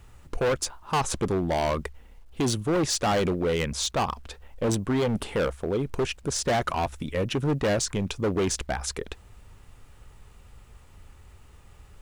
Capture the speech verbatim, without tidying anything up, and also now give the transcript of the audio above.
Port's hospital log. His voice died away and stopped as Brian carefully pushed the stack off the edge of the desk into the wastebasket.